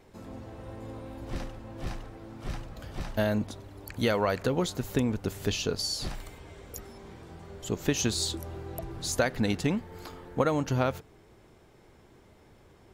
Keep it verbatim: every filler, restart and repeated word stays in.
And yeah, right, that was the thing with the fishes. So fish is stagnating. What I want to have